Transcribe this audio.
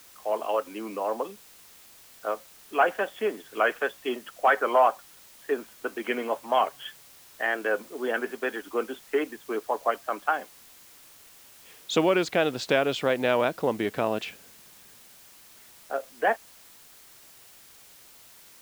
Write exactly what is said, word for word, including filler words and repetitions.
call our new normal. Uh, life has changed. Life has changed quite a lot since the beginning of March, and um, we anticipate it's going to stay this way for quite some time. So what is kind of the status right now at Columbia College? Uh, that